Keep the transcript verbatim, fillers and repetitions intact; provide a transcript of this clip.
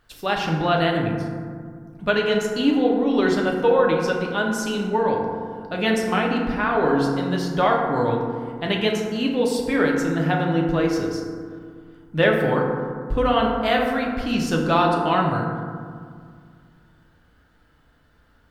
flesh and blood enemies, but against evil rulers and authorities of the unseen world, against mighty powers in this dark world, and against evil spirits in the heavenly places. Therefore, put on every piece of God's armor,